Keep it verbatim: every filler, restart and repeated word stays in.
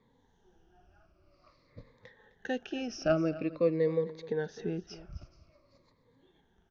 какие самые прикольные мультики на свете